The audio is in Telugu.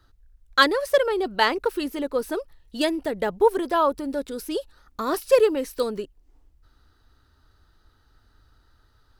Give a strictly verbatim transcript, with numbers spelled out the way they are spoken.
అనవసరమైన బ్యాంకు ఫీజుల కోసం ఎంత డబ్బు వృధా అవుతోందో చూసి ఆశ్చర్యమేస్తోంది.